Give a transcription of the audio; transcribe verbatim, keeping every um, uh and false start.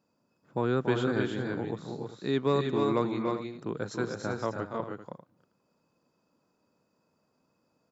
For your patient has been was able to log in to access their health record.